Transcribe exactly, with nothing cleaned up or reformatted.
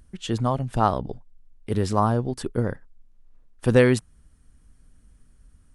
Research is not infallible. It is liable to err. For there is